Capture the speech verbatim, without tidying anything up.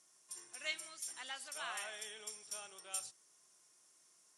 Remus all'Azrael.